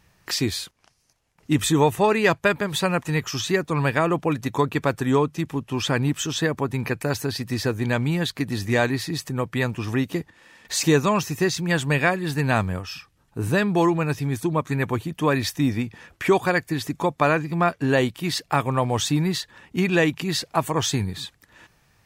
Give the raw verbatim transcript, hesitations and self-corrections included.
Ξής. Οι ψηφοφόροι απέπεμψαν από την εξουσία τον μεγάλο πολιτικό και πατριώτη που τους ανύψωσε από την κατάσταση της αδυναμίας και της διάλυσης στην οποία τους βρήκε, σχεδόν στη θέση μιας μεγάλης δυνάμεως. Δεν μπορούμε να θυμηθούμε από την εποχή του Αριστίδη πιο χαρακτηριστικό παράδειγμα λαϊκής αγνωμοσύνης ή λαϊκής αφροσύνης.